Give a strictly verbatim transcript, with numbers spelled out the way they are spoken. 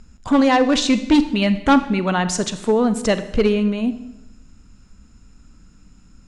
Only I wish you'd beat me and thump me when I'm such a fool instead of pitying me.